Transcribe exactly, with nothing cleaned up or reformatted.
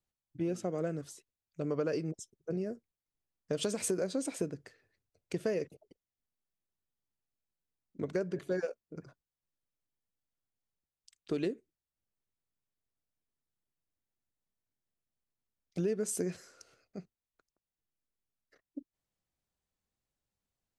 بيصعب عليا نفسي لما بلاقي الناس التانية. انا مش عايز احسد، أنا مش عايز احسدك. كفايه. ما بجد كفايه. تقول ايه؟ ليه بس؟